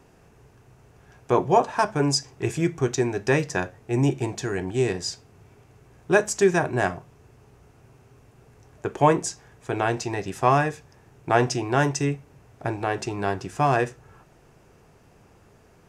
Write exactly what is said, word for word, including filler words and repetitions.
But what happens if you put in the data in the interim years? Let's do that now. The points for nineteen eighty-five, nineteen ninety, and nineteen ninety-five